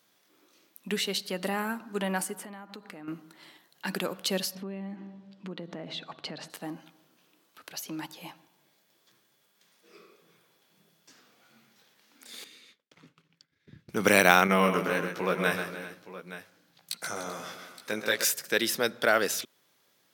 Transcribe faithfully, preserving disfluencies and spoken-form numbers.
Duše štědrá bude nasycená tukem a kdo občerstvuje, bude též občerstven. Poprosím Matěje. Dobré ráno, dobré dopoledne. Ten text, který jsme právě